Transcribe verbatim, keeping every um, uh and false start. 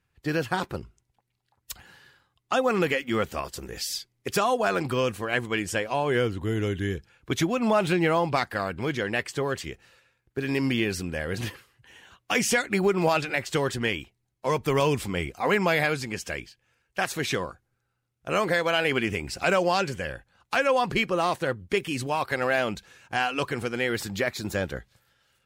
Did it happen? I want to get your thoughts on this. It's all well and good for everybody to say, oh yeah, it's a great idea. But you wouldn't want it in your own back garden, would you? Or next door to you. Bit of NIMBYism there, isn't it? I certainly wouldn't want it next door to me. Or up the road from me. Or in my housing estate. That's for sure. I don't care what anybody thinks. I don't want it there. I don't want people off their bickies walking around uh, looking for the nearest injection centre.